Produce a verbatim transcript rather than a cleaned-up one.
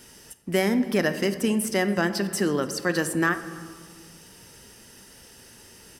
Then get a fifteen stem bunch of tulips for just nine.